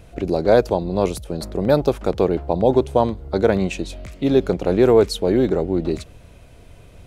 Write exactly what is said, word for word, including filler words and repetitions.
предлагает вам множество инструментов, которые помогут вам ограничить или контролировать свою игровую деятельность.